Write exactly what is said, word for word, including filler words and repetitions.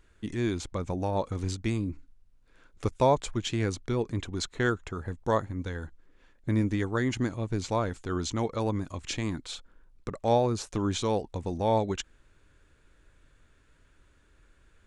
he is by the law of his being. The thoughts which he has built into his character have brought him there, and in the arrangement of his life there is no element of chance, but all is the result of a law which